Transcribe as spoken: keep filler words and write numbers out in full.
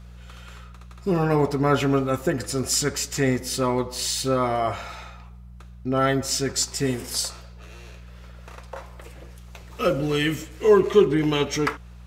I don't know what the measurement, I think it's in sixteenths, so it's uh, nine sixteenths, I believe, or it could be metric.